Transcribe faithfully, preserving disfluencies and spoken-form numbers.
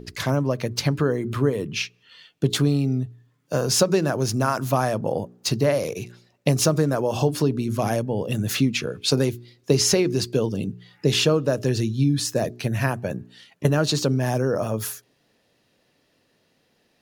kind of like a temporary bridge between uh, something that was not viable today and something that will hopefully be viable in the future. So they've they saved this building. They showed that there's a use that can happen. And now it's just a matter of